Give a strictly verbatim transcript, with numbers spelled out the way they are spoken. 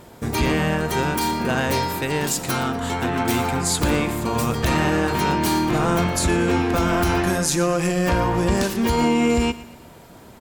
Together life is calm and we can sway forever, palm to palm, 'cause you're here with me.